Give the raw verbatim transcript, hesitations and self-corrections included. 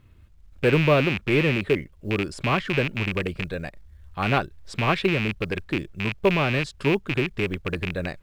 பெரும்பாலும் பேரணிகள் ஒரு ஸ்மாஷுடன் முடிவடைகின்றன, ஆனால் ஸ்மாஷை அமைப்பதற்கு நுட்பமான ஸ்ட்ரோக்குகள் தேவைப்படுகின்றன.